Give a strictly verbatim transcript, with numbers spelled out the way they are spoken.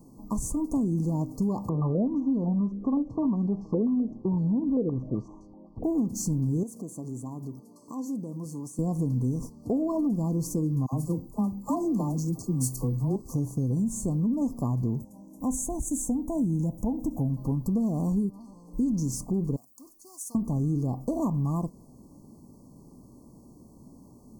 A Santa Ilha atua há onze anos transformando sonhos em endereços. Com um time especializado, ajudamos você a vender ou alugar o seu imóvel com a qualidade que nos tornou referência no mercado. Acesse santa ilha ponto com ponto b r e descubra por que a Santa Ilha é a marca